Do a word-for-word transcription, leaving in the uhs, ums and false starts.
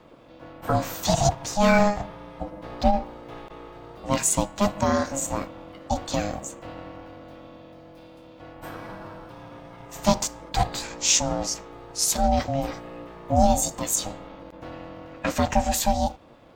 aux Philippiens deux, versets quatorze et quinze. Faites toutes choses sans murmure ni hésitation, afin que vous soyez